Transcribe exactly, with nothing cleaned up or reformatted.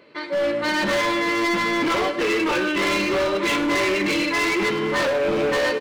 No te maldigo,